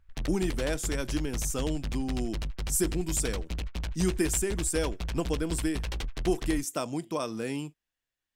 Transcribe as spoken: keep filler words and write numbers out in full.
O universo é a dimensão do segundo céu. E o terceiro céu não podemos ver, porque está muito além